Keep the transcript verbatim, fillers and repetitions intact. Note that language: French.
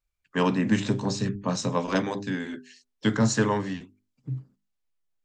Mais au début, je te conseille pas, ça va vraiment te, te casser l'envie.